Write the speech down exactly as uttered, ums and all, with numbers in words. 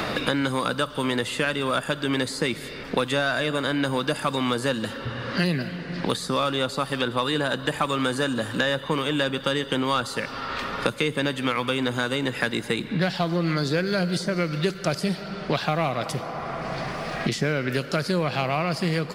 أنه أدق من الشعر وأحد من السيف، وجاء أيضا أنه دحض مزلة. أين؟ والسؤال يا صاحب الفضيلة، الدحض المزلة لا يكون إلا بطريق واسع، فكيف نجمع بين هذين الحديثين؟ دحض المزلة بسبب دقته وحرارته، بسبب دقته وحرارته يكون